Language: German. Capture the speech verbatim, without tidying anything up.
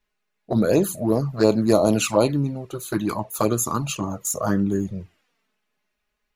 Um elf Uhr werden wir eine Schweigeminute für die Opfer des Anschlags einlegen.